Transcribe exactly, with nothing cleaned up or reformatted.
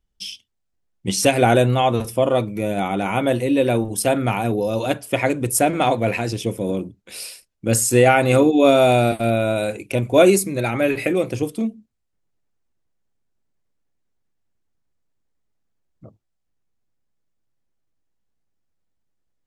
مش سهل على ان اقعد اتفرج على عمل الا لو سمع، او اوقات في حاجات بتسمع وما بلحقش اشوفها برضه. بس يعني هو آه، كان كويس من الاعمال الحلوه. انت شفته؟